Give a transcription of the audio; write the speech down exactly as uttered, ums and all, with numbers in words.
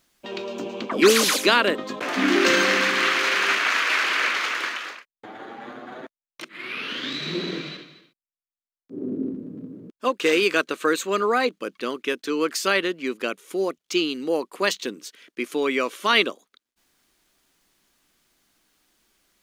You got it! Okay, you got the first one right, but don't get too excited. You've got fourteen more questions before your final.